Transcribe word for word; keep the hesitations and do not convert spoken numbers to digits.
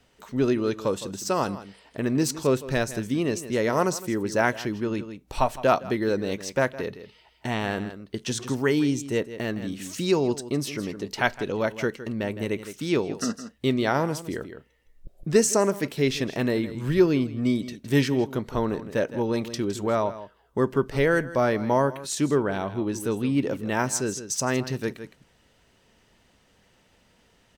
really, really close to the sun. And in this close pass to Venus, the ionosphere was actually really puffed up, bigger than they expected. And it just grazed it, and the field instrument detected electric and magnetic fields in the ionosphere. This sonification and a really neat visual component that we'll link to as well were prepared by Mark Subarow, who is the lead of NASA's scientific